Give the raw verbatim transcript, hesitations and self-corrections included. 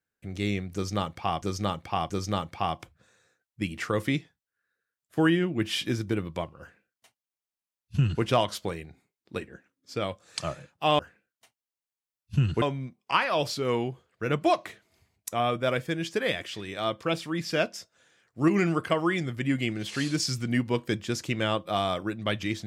game does not pop, does not pop, does not pop the trophy for you, which is a bit of a bummer, hmm. which I'll explain later. So, all right. Um, hmm. um, I also read a book uh, that I finished today, actually. Uh, Press Reset, Ruin and Recovery in the Video Game Industry. This is the new book that just came out, uh, written by Jason